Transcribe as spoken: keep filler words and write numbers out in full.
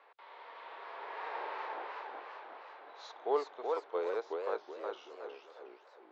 Сколько эф пи эс поддерживает?